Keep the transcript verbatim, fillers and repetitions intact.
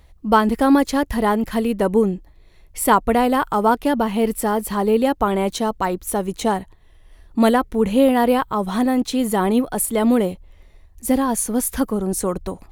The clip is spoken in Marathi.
बांधकामाच्या थरांखाली दबून सापडायला आवाक्याबाहेरचा झालेल्या पाण्याच्या पाईपचा विचार मला पुढे येणाऱ्या आव्हानांची जाणीव असल्यामुळे जरा अस्वस्थ करून सोडतो.